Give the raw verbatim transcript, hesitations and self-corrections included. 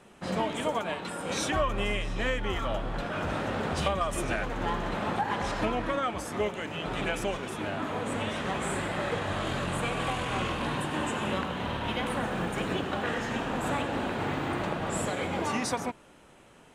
の色がね、白にネイビーのカラーですね。このカラーもすごく人気出そうですね。T シャツ